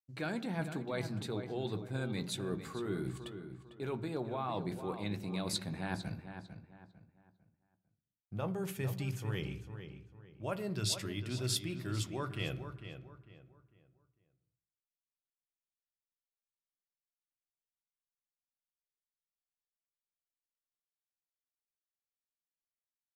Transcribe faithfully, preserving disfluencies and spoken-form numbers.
Going to have to wait until all the permits are approved. It'll be a while before anything else can happen. Number fifty-three. What industry do the speakers work in?